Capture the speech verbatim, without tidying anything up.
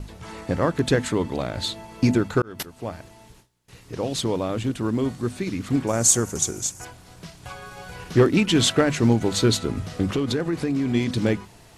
and architectural glass, either curved or flat. It also allows you to remove graffiti from glass surfaces. Your Aegis scratch removal system includes everything you need to make